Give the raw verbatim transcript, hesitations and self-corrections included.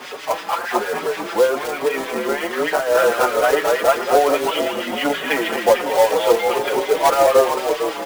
Well, with great tires and lights and all the key, you see what also